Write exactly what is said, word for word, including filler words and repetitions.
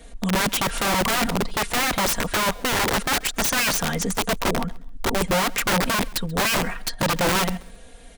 On reaching firm ground, he found himself on a wheel of much the same size as the upper one, but with much more in it to wonder at and admire.